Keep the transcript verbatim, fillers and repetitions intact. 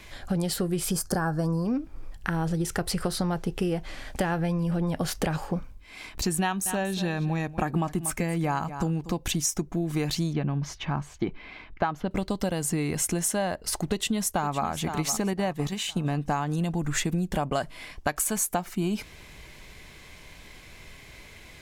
hodně souvisí s trávením a z hlediska psychosomatiky je trávení hodně o strachu. Přiznám se, že moje pragmatické já tomuto přístupu věří jenom z části. Ptám se proto Terezy, jestli se skutečně stává, že když si lidé vyřeší mentální nebo duševní trable, tak se stav jejich